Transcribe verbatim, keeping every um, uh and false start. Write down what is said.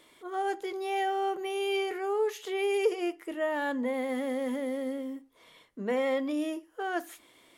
od neumirujszych ran meni